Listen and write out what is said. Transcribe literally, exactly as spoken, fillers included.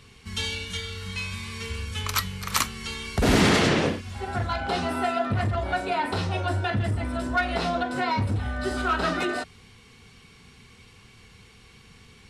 Just trying to reach